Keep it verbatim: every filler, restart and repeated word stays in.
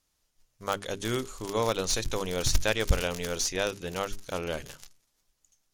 McAdoo jugó baloncesto universitario para la Universidad de North Carolina.